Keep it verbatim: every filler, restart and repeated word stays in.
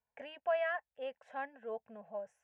कृपया एक क्षण रोक्नुहोस्